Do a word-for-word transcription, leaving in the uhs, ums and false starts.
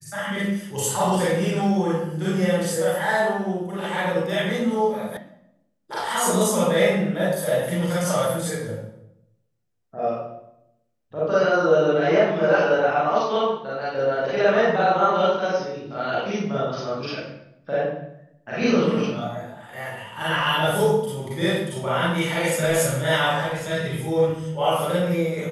يستحمل واصحابه خارجينه والدنيا مش سايباه في حاله وكل حاجه بتضيع منه. لا، حسن الاسمر باين مات في ألفين وخمسة او ألفين وستة. اه. فانت ده ده من ايام، لا ده انا أنا اصلا ده انا ده انا ده كده مات بعد ما انا اتغيرت ثلاث سنين، فانا اكيد ما ما سمعتلوش حاجه. فاهم؟ اكيد ما سمعتلوش حاجه. يعني انا انا فقت وكبرت وبقى عندي حاجه اسمها سماعه وحاجه اسمها تليفون واعرف اغني